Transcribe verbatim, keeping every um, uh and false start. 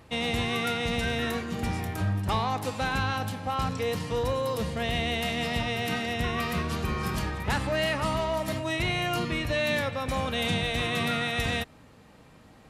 Talk about your pocket full of friends. Halfway home and we'll be there by morning.